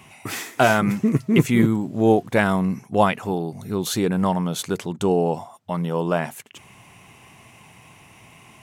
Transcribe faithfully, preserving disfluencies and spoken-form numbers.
Um, if you walk down Whitehall, you'll see an anonymous little door on your left.